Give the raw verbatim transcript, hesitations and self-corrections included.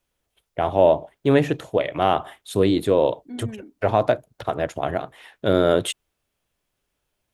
然后因为是腿嘛，所以就就嗯只好躺躺在床上。嗯。